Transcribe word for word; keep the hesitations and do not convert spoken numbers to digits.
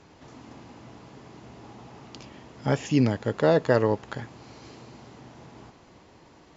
афина какая коробка